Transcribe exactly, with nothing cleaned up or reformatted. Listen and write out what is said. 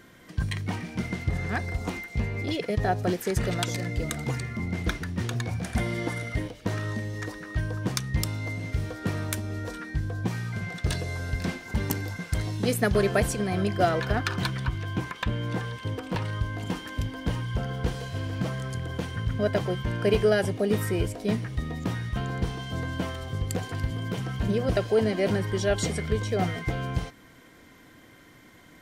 Так. И это от полицейской машинки у нас. Здесь в наборе пассивная мигалка. Вот такой кореглазый полицейский. И вот такой, наверное, сбежавший заключенный.